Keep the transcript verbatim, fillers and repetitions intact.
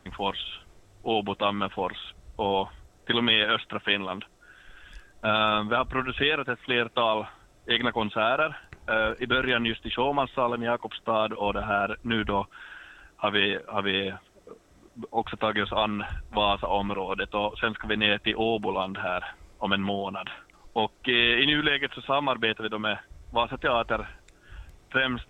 Helsingfors, Åbo, Tammerfors och till och med i östra Finland. Uh, vi har producerat ett flertal egna konserter. Uh, I början just i Sjömanssalen i Jakobstad och det här nu då har vi, har vi också tagit oss an Vasa-området och sen ska vi ner till Åboland här om en månad. Och uh, i nuläget så samarbetar vi då med Vasa Teater främst